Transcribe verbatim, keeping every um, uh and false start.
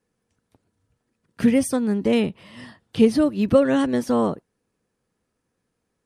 그랬었는데 계속 입원을 하면서